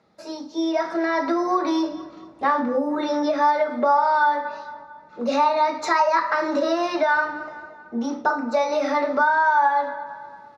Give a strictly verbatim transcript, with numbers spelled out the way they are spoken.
की रखना दूरी, ना भूलेंगे हर बार। गहरा छाया अंधेरा, दीपक जले हर बार।